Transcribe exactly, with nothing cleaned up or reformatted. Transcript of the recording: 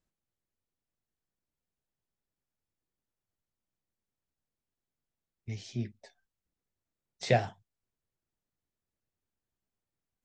Egipto. Ya.